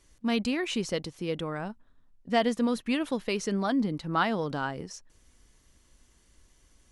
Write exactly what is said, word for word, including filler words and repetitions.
"My dear," she said to Theodora, "that is the most beautiful face in London to my old eyes."